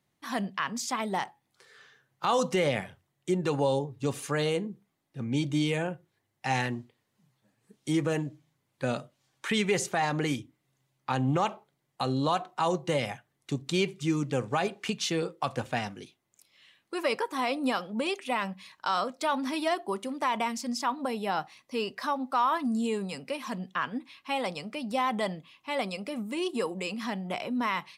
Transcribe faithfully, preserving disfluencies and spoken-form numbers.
hình ảnh sai lệch. Out there in the world, your friend, the media, and even the previous family are not a lot out there to give you the right picture of the family. Quý vị có thể nhận biết rằng ở trong thế giới của chúng ta đang sinh sống bây giờ thì không có nhiều những cái hình ảnh hay là những cái gia đình hay là những cái ví dụ điển hình để mà